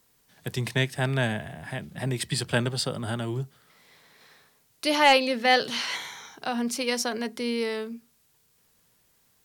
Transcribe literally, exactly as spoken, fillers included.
At din knægt, han, han, han ikke spiser plantebaseret, når han er ude? Det har jeg egentlig valgt at håndtere sådan, at det...